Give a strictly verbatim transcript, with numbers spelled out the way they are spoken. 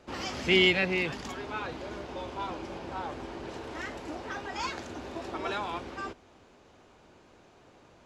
สี่นาทีทำมาแล้วทำมาแล้วเหรอ